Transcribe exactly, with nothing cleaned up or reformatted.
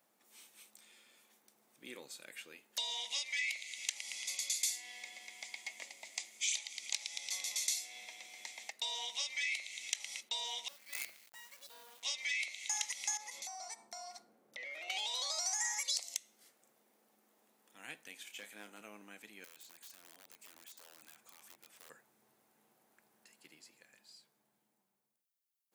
Beatles, actually. Alright, thanks for checking out another one of my videos. Next time I'll hold the camera still and have coffee before. Take it easy, guys.